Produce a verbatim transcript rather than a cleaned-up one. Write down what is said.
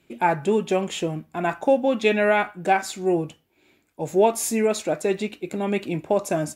Ado Junction and Akobo General Gas Road of what serious strategic economic importance